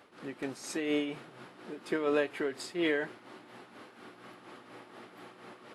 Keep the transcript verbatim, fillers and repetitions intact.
You can see the two electrodes here.